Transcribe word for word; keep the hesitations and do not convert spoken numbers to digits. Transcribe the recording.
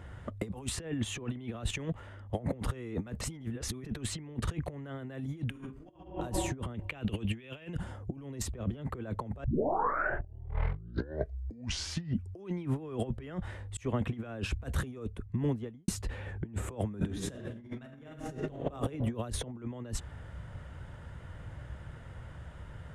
Et Bruxelles sur l'immigration, rencontré Martine, c'est aussi montrer qu'on a un allié de poids sur un cadre du R N où l'on espère bien que la campagne aussi au niveau européen sur un clivage patriote mondialiste, une forme de salamimania s'est emparée du Rassemblement national.